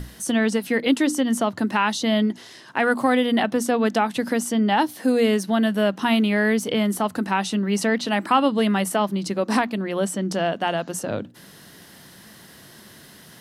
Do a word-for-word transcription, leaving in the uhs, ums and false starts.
Listeners, if you're interested in self-compassion, I recorded an episode with Doctor Kristin Neff, who is one of the pioneers in self-compassion research, and I probably myself need to go back and re-listen to that episode.